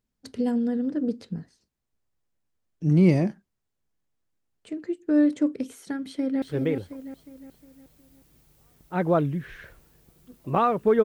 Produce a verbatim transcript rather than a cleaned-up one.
planlarım da bitmez. Niye? Çünkü hiç böyle çok ekstrem şeyler... Semela. Agua luz. Mar pollo